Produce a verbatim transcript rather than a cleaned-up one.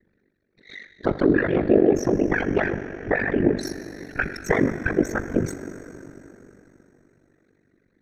Toto nariadenie som vydal ja, Darius, a chcem, aby sa